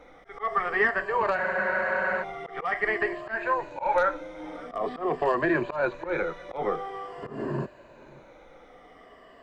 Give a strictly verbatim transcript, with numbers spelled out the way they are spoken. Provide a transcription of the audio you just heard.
Open to the end and do what I... Would you like anything special? Over. I'll settle for a medium-sized freighter. Over.